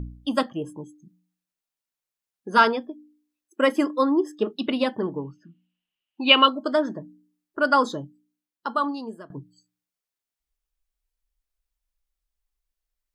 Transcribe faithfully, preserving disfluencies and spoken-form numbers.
из окрестностей. «Заняты?» – спросил он низким и приятным голосом. «Я могу подождать. Продолжайте. Обо мне не забудьте».